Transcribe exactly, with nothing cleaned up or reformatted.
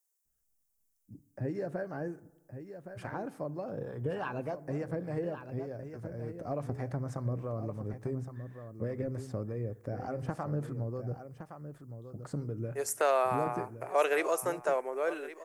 هي فاهم عايز. مش عارف والله، جاية على جد. هي فاهم، هي هي اتقرا فتحتها مثلا مرة ولا مرتين، وهي جاية من السعودية بتاع. انا مش عارف اعمل ايه في الموضوع ده، اقسم بالله. يا اسطى دلوقتي. حوار غريب اصلا انت موضوع